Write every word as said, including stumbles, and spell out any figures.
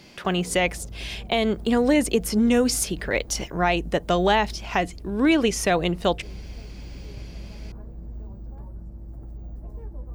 twenty-sixth. And, you know, Liz, it's no secret, right, that the left has really so infiltrated